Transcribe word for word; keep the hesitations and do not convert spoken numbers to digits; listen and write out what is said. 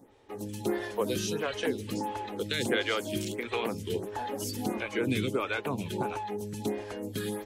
我再试一下这个，我戴起来就要轻轻松很多。那觉得哪个表带更好看呢？